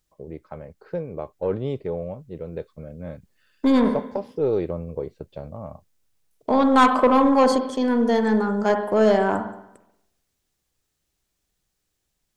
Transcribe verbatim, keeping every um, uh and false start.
우리 가면 큰 막 어린이 대공원 이런 데 가면은 응. 서커스 이런 거 있었잖아. 어, 나 그런 거 시키는 데는 안 갈 거야.